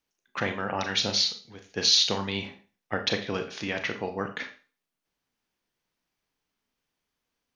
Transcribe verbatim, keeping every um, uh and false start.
Kramer honors us with this stormy, articulate theatrical work.